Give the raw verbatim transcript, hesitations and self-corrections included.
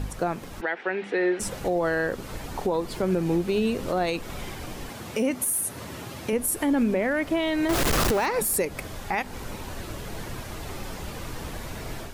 Gump references or quotes from the movie. Like, it's it's an American classic.